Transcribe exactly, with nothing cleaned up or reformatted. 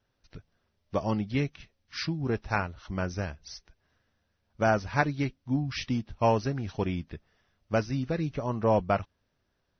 و آن یک شور تلخ مزه است. و از هر یک گوشتی تازه می‌خورید و زیوری که آن را بر